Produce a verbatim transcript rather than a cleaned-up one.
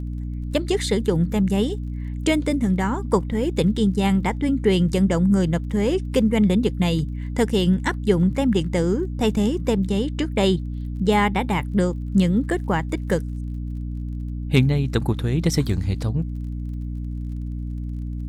chấm dứt sử dụng tem giấy. Trên tinh thần đó, Cục Thuế tỉnh Kiên Giang đã tuyên truyền vận động người nộp thuế kinh doanh lĩnh vực này thực hiện áp dụng tem điện tử thay thế tem giấy trước đây và đã đạt được những kết quả tích cực. Hiện nay, Tổng cục Thuế đã xây dựng hệ thống